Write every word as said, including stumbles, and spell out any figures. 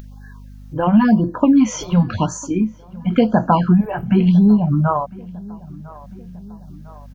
Dans l'un des premiers sillons tracés, était apparu un bélier en or.